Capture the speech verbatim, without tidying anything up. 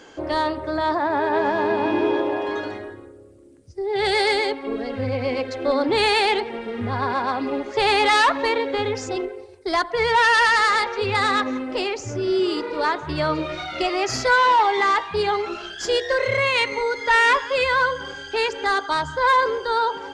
Se puede exponer una mujer a perderse en la playa. Qué situación, qué desolación, si tu reputación está pasando